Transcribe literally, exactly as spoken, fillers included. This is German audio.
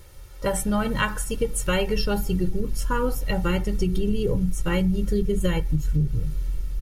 Das neunachsige zweigeschossige Gutshaus erweiterte Gilli um zwei niedrige Seitenflügel.